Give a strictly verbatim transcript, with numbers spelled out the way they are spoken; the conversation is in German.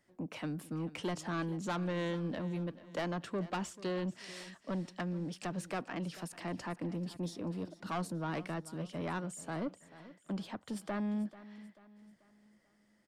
kämpfen, klettern, sammeln, irgendwie mit der Natur basteln. Und ähm, ich glaube, es gab eigentlich fast keinen Tag, in dem ich nicht irgendwie draußen war, egal zu welcher Jahreszeit. Und ich habe das dann